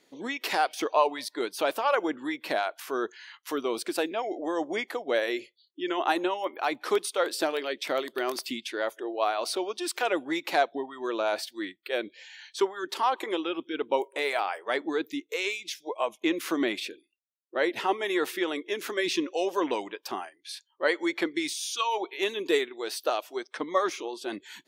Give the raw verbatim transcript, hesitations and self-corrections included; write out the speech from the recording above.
recaps are always good. So I thought I would recap for, for those, because I know we're a week away. You know, I know I could start sounding like Charlie Brown's teacher after a while. So we'll just kind of recap where we were last week. And so we were talking a little bit about A I, right? We're at the age of information, right? How many are feeling information overload at times, right? We can be so inundated with stuff, with commercials and